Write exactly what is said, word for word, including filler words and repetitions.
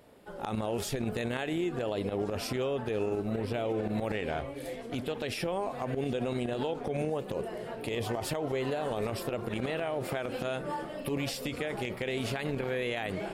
amb el centenari de la inauguració del Museu Morera. I tot això amb un denominador comú a tot, que és la Seu Vella, la nostra primera oferta turística que creix any rere any.